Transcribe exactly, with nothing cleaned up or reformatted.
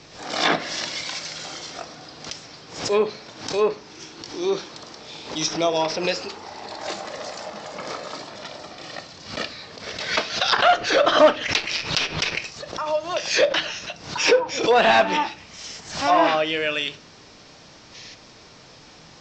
Ooh, ooh, ooh. You smell awesomeness. Oh, oh look. What happened? Oh, you really...